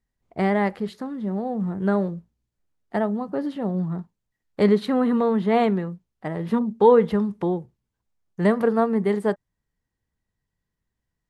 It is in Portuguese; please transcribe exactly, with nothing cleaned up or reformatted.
Era questão de honra? Não, era alguma coisa de honra. Ele tinha um irmão gêmeo, era Jampo, Jampo. Lembra o nome deles?